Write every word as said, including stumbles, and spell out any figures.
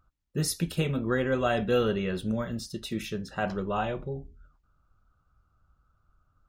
This became a greater liability as more institutions had reliable